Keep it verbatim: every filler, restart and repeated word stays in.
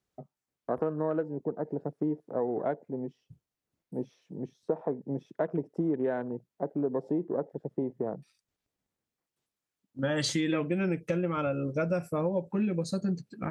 اعتقد ان هو لازم يكون اكل خفيف او اكل مش مش مش صحي، مش اكل كتير يعني، اكل بسيط واكل خفيف يعني. ماشي، لو جينا نتكلم على الغدا فهو بكل بساطة انت بتبقى